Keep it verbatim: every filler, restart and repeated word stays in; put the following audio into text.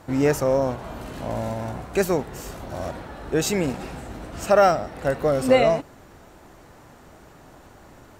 위해서 어, 계속 어, 열심히 살아갈 거여서요. 네.